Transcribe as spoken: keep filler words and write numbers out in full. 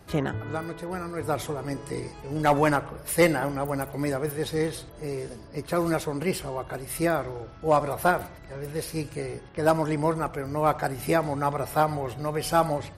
cena. La Nochebuena no es dar solamente una buena cena, una buena comida, a veces es eh, echar una sonrisa o acariciar o, o abrazar. A veces sí que, que damos limosna, pero no acariciamos, no abrazamos, no besamos.